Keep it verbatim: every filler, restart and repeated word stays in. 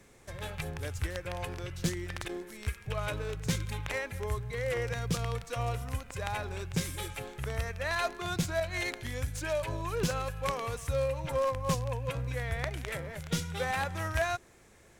Let's get on the train to equality and forget about all brutalities that have been taking toll of our soul. Yeah, yeah. Rather